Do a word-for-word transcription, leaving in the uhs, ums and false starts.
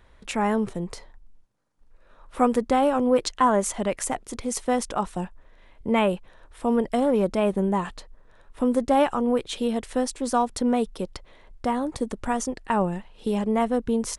triumphant. From the day on which Alice had accepted his first offer, nay, from an earlier day than that, from the day on which he had first resolved to make it, down to the present hour, he had never been